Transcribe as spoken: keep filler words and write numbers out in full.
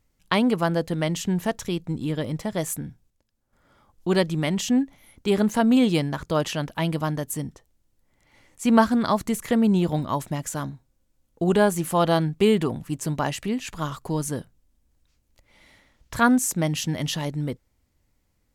Eingewanderte Menschen vertreten ihre Interessen. Oder die Menschen, deren Familien nach Deutschland eingewandert sind. Sie machen auf Diskriminierung aufmerksam. Oder sie fordern Bildung, wie zum Beispiel Sprachkurse. Transmenschen entscheiden mit.